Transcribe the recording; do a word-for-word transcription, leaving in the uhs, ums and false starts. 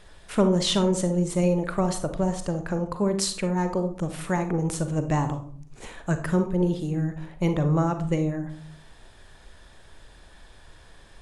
From the Champs-Élysées and across the Place de la Concorde straggled the fragments of the battle, a company here and a mob there.